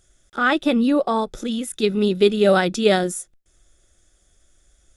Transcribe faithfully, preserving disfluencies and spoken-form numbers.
Hi, can you all please give me video ideas?